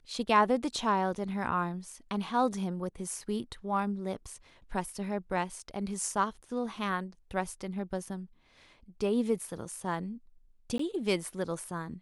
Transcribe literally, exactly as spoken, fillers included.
She gathered the child in her arms and held him with his sweet, warm lips pressed to her breast and his soft little hand thrust in her bosom. David's little son, David's little son.